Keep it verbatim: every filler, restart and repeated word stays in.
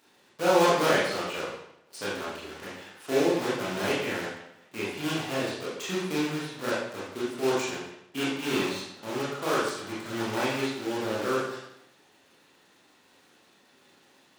"Thou art right, Sancho," said Don Quixote, "for, with a knight errant, if he has but two fingers' breadth of good fortune, it is on the cards to become the mightiest lord on earth."